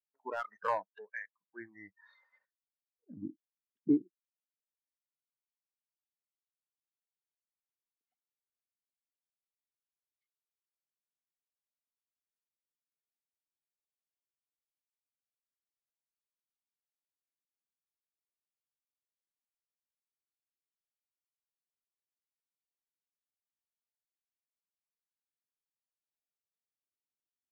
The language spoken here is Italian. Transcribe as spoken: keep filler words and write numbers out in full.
curarli troppo, ecco, quindi mh, sì,